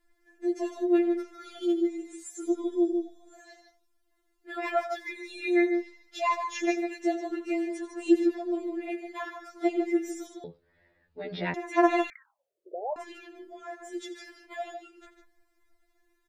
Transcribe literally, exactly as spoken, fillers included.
and over my soul. Now I will fear, capturing the devil again to leave him alone and not claim his soul. When Jack